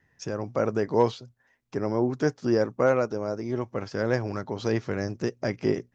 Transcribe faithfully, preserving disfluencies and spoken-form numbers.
Estudiar un par de cosas. Que no me gusta estudiar para la temática y los parciales es una cosa diferente a que